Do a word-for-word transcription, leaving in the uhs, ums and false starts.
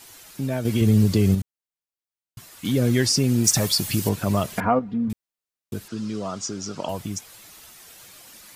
navigating the dating, you know, you're seeing these types of people come up. How do you deal with the nuances of all these?